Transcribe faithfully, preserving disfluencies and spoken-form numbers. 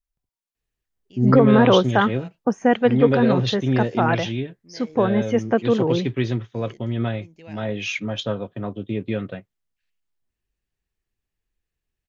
Nenhuma Gomma delas tinha Rosa rede, osserva il nenhuma delas Ducanucci tinha scappare. energia. Suppone sia Ahm, eu stato só consegui, lui. por exemplo, falar com a minha mãe mais, mais tarde, ao final do dia de ontem.